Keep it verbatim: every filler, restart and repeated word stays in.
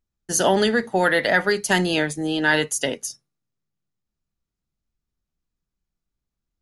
It is only recorded every ten years in the United States.